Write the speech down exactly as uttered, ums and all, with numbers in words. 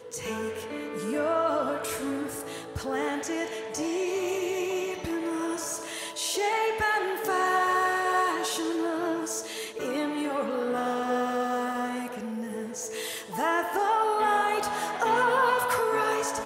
Take your truth, plant it deep in us, shape and fashion us in your likeness, that the light of